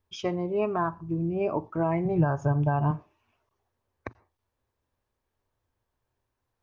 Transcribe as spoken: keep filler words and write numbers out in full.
دیکشنری مقدونی اوکراینی لازم دارم.